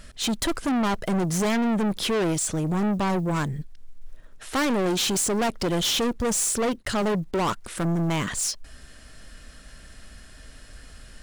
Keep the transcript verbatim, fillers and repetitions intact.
She took them up and examined them curiously, one by one. Finally, she selected a shapeless slate-colored block from the mass.